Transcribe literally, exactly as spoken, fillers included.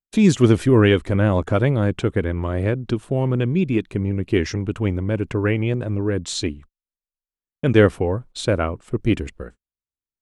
Seized with a fury of canal cutting, I took it in my head to form an immediate communication between the Mediterranean and the Red Sea, and therefore set out for Petersburg.